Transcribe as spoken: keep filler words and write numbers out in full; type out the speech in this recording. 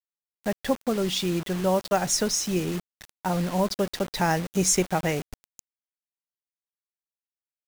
La topologie de l'ordre associé à un ordre total est séparée.